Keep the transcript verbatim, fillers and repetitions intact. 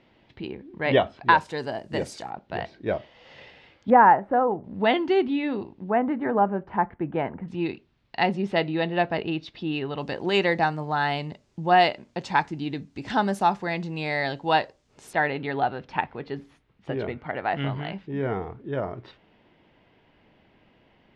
P, right? Yes. After yes. the this yes. job, but yes. yeah, yeah. So when did you when did your love of tech begin? Because you, as you said, you ended up at H P a little bit later down the line. What attracted you to become a software engineer? Like, what started your love of tech, which is such yeah. a big part of iPhone mm-hmm. life? Yeah, yeah. It's